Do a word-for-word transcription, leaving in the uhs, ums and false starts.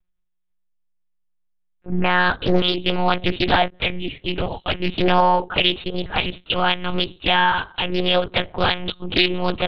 そんなイメージも私があったんですけど、私の彼氏に関してはあのめっちゃアニメオタク&ゲームオタ